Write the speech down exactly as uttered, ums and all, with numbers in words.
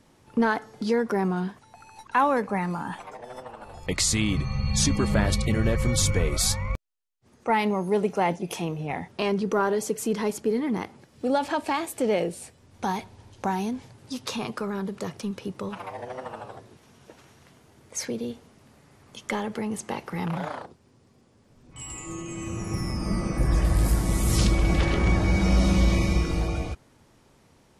Not your grandma. Our grandma. Exceed. Super fast internet from space. Brian, we're really glad you came here. And you brought us Exceed high-speed internet. We love how fast it is. But, Brian, you can't go around abducting people. Sweetie, you gotta bring us back Grandma.